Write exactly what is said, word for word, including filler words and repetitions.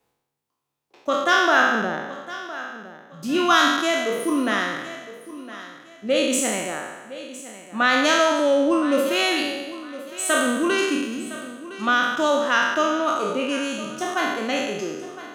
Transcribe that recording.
ko Tambacounda diwan keɗɗo funnaange leydi Sénégal ma ñalawma o wul no feewi sabu nguloykiki ma tow ha tolno e degereji capanɗe nayyi e joyi